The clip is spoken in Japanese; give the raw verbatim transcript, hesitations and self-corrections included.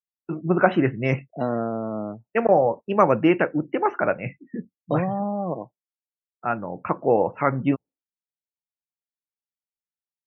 難しいですね。あでも、今はデータ売ってますからね。あ、ああ、あの、過去さんじゅう